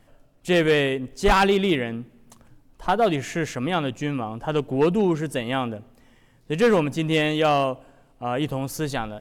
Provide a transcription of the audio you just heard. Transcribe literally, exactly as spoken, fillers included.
这位加利利人，他到底是什么样的君王？他的国度是怎样的？所以这是我们今天要啊、呃、一同思想的。